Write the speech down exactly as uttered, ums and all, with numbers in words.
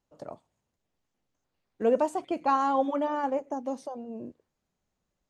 otro. Lo que pasa es que cada una de estas dos son